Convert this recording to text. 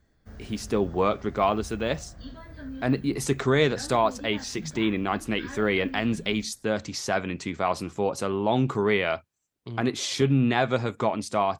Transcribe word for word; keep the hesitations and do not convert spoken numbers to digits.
he still worked regardless of this. And it's a career that starts age sixteen in nineteen eighty-three and ends age thirty-seven in two thousand four. It's a long career, mm. and it should never have gotten started